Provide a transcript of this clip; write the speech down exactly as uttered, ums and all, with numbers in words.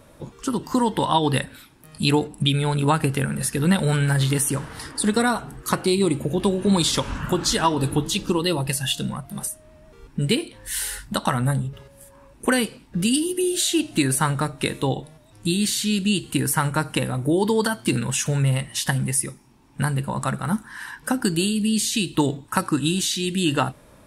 ちょっと黒と青で色微妙に分けてるんですけどね、同じですよ。それから家庭よりこことここも一緒。こっち青でこっち黒で分けさせてもらってます。で、だから何と。これ ディービーシー っていう三角形と イーシービー っていう三角形が合同だっていうのを証明したいんですよ。なんでかわかるかな？各 ディービーシー と各 イーシービー が